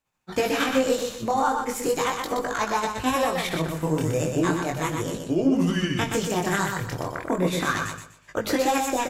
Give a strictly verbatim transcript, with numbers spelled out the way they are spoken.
Den hade ich morgens den Abdruck einer Perlenstrumpfhose auf der Wange. Hat sich da drauf gedruckt, ohne Scheiß. Und zuerst der